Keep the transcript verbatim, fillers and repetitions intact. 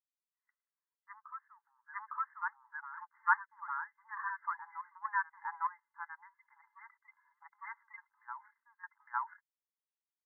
Im Kosovo wird zum zweiten Mal innerhalb von neun Monaten ein neues Parlament gewählt. Mit erstem Laufen wird im Laufe